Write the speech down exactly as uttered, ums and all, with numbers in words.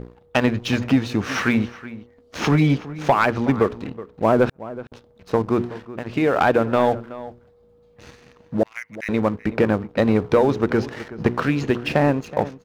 and it just gives you free free five liberty. Why the why the it's all good. And here I don't know why anyone pick any of, any of those, because decrease the chance of